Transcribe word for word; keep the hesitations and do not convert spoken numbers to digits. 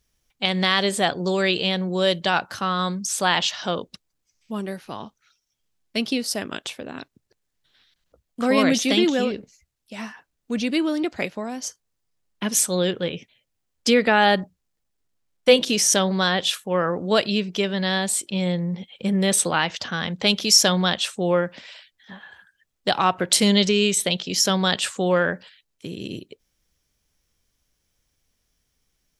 And that is at loriannwood.com slash hope. Wonderful. Thank you so much for that. Lorianne, would you be willing? Yeah. Would you be willing to pray for us? Absolutely. Dear God, thank you so much for what you've given us in, in this lifetime. Thank you so much for uh, the opportunities. Thank you so much for the